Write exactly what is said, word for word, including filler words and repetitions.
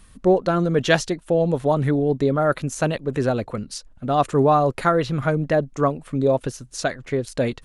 brought down the majestic form of one who awed the American Senate with his eloquence, and after a while carried him home dead drunk from the office of the Secretary of State